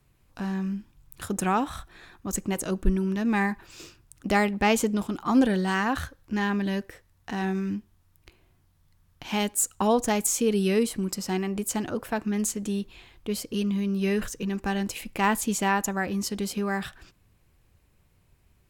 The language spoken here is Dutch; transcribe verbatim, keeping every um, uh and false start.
um, gedrag, wat ik net ook benoemde. Maar daarbij zit nog een andere laag, namelijk um, het altijd serieus moeten zijn. En dit zijn ook vaak mensen die dus in hun jeugd in een parentificatie zaten, waarin ze dus heel erg